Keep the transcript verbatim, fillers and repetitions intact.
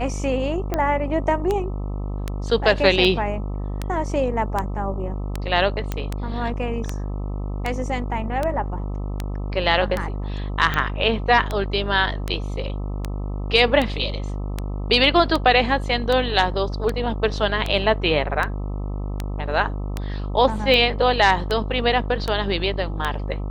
Eh, sí, claro, yo también. Para Súper que feliz. sepa él. No, sí, la pasta, obvio. Claro que sí. Vamos a ver qué dice. El sesenta y nueve, la pasta. Claro que Ajá. sí. Ajá, esta última dice, ¿qué prefieres? ¿Vivir con tu pareja siendo las dos últimas personas en la tierra, ¿verdad? O Ajá. siendo las dos primeras personas viviendo en Marte.